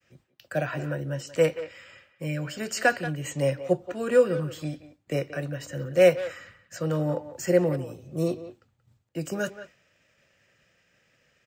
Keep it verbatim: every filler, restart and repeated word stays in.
から始まりまして、えー、お昼近くにですね、北方領土の日でありましたので、そのセレモニーに雪ま